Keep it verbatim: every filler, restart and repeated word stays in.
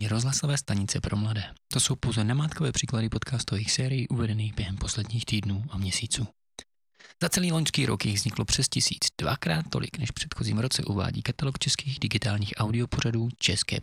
rozhlasové stanice pro mladé. To jsou pouze namátkové příklady podcastových sérií uvedených během posledních týdnů a měsíců. Za celý loňský rok jich vzniklo přes tisíc, dvakrát tolik než v předchozím roce, uvádí katalog českých digitálních audiopořadů České